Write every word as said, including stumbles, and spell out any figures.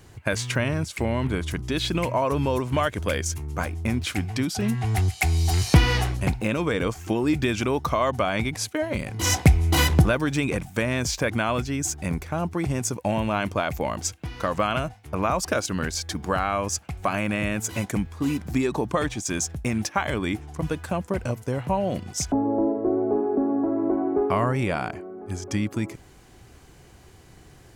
has transformed the traditional automotive marketplace by introducing an innovative, fully digital car buying experience. Leveraging advanced technologies and comprehensive online platforms, Carvana allows customers to browse, finance, and complete vehicle purchases entirely from the comfort of their homes. R E I is deeply